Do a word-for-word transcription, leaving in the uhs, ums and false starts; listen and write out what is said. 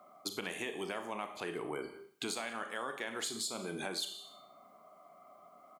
has been a hit with everyone I've played it with. Designer Eric Anderson Sundin has